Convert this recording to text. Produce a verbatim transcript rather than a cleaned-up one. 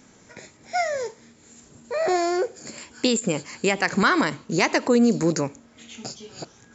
песня я так мама я такой не буду